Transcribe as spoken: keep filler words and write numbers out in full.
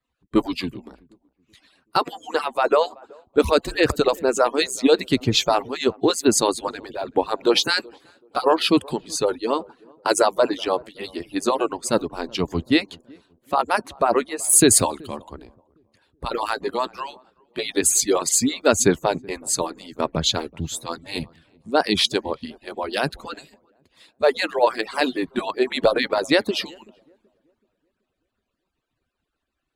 به وجود اومد. اما اون اولا به خاطر اختلاف نظرهای زیادی که کشورهای عضو سازمان ملل با هم داشتند، قرار شد کمیساریا از اول ژانویه هزار و نهصد و پنجاه و یک فقط برای سه سال کار کنه. پناهندگان رو غیر سیاسی و صرفاً انسانی و بشردوستانه و اجتماعی حمایت کنه و یه راه حل دائمی برای وضعیتشون